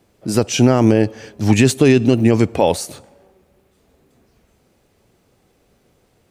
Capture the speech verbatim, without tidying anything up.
zaczynamy dwudziestojednodniowy post.